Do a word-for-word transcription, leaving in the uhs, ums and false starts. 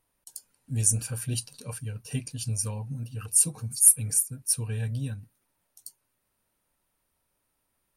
Wir sind verpflichtet, auf ihre täglichen Sorgen und ihre Zukunftsängste zu reagieren.